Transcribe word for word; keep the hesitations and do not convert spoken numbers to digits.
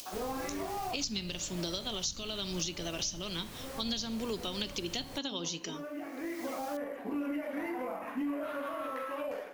És membre fundador de l'Escola de Música de Barcelona, on desenvolupa una activitat pedagògica.